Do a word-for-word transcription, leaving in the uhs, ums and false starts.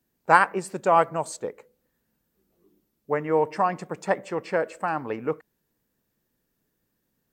That is the diagnostic. When you're trying to protect your church family, look